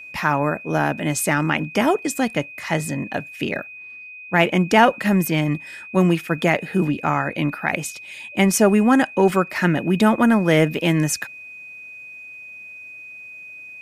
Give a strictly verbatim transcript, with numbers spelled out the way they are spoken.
power, love, and a sound mind. Doubt is like a cousin of fear, right? And doubt comes in when we forget who we are in Christ. And so we want to overcome it. We don't want to live in this